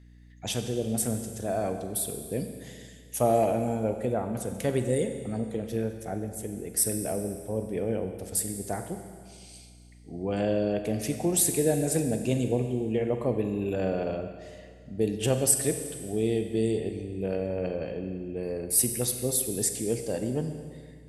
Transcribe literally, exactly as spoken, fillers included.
عشان تقدر مثلا تترقى او تبص لقدام. فانا لو كده عامه كبدايه انا ممكن ابتدي اتعلم في الاكسل او الباور بي اي او التفاصيل بتاعته. وكان في كورس كده نازل مجاني برضو ليه علاقه بال بالجافا سكريبت وبالسي بلس بلس والاس كيو ال تقريبا،